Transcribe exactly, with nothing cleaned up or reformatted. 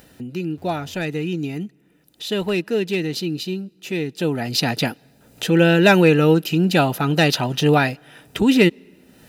稳定挂帅的一年，社会各界的信心却骤然下降。除了烂尾楼停缴房贷潮之外，凸显